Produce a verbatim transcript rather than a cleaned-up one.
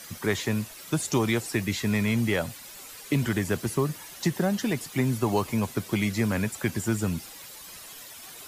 Oppression, the story of sedition in India. In today's episode, Chitranshul explains the working of the Collegium and its criticisms.